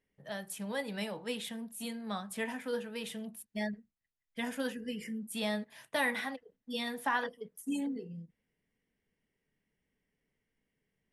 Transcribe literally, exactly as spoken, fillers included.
呃，请问你们有卫生巾吗？其实他说的是卫生间，其实他说的是卫生间，但是他那个间发的是金陵。